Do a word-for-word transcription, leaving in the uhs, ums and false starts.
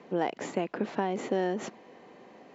like sacrifices